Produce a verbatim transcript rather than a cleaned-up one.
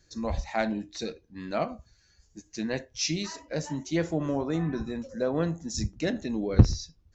نروح tḥanut-nneɣ d tnaččit, ad tent-yaf umuḍin medden tlawant n tzeggant n wass.